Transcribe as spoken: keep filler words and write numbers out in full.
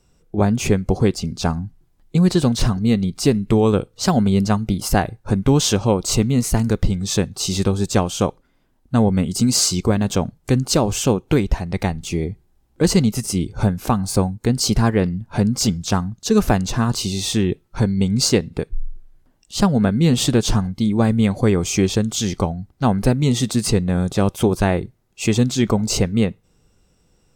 完全不会紧张，因为这种场面你见多了。像我们演讲比赛，很多时候前面三个评审其实都是教授，那我们已经习惯那种跟教授对谈的感觉，而且你自己很放松，跟其他人很紧张，这个反差其实是很明显的。像我们面试的场地外面会有学生志工，那我们在面试之前呢，就要坐在学生志工前面。